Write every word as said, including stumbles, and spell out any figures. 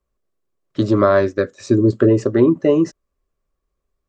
Que demais, deve ter sido uma experiência bem intensa.